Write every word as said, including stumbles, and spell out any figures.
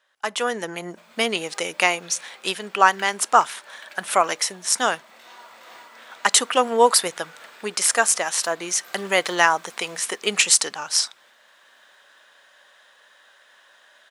I joined them in many of their games, even Blind Man's Buff and Frolics in the Snow. I took long walks with them, we discussed our studies and read aloud the things that interested us.